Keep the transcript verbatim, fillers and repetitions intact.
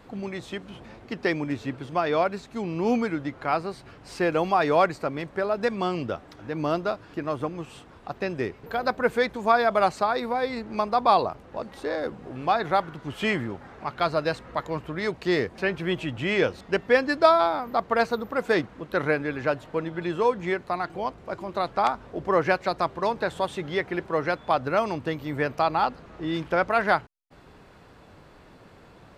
com municípios que têm municípios maiores, que o número de casas serão maiores também pela demanda, a demanda que nós vamos atender. Cada prefeito vai abraçar e vai mandar bala. Pode ser o mais rápido possível. Uma casa dessa para construir o quê? cento e vinte dias. Depende da, da pressa do prefeito. O terreno ele já disponibilizou, o dinheiro está na conta, vai contratar, o projeto já está pronto, é só seguir aquele projeto padrão, não tem que inventar nada, e então é para já.